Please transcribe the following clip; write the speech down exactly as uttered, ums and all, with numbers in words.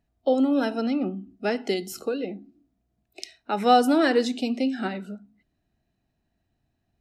ou não leva nenhum, vai ter de escolher. A voz não era de quem tem raiva.